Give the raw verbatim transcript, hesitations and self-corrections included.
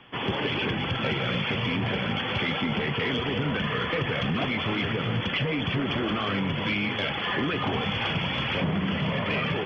A M fifteen ten, K C K K Littleton, Denver, F M ninety-three point seven, K two two nine B X, Liquid.